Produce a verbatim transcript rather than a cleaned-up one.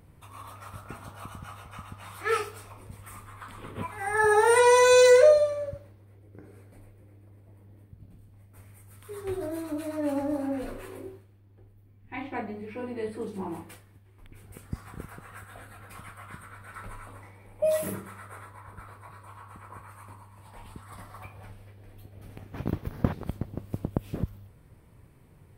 Hai dintre șorii de sus, mama.